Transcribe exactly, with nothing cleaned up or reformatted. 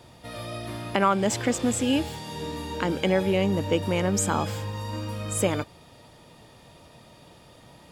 And on this Christmas Eve, I'm interviewing the big man himself, Santa.